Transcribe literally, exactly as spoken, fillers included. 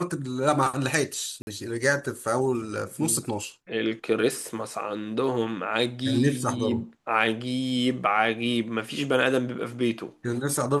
لا ما لحقتش، مش رجعت في اول في نص اتناشر. الكريسماس عندهم كان نفسي احضره. عجيب عجيب عجيب، مفيش بني آدم بيبقى في بيته. كان نفسي احضره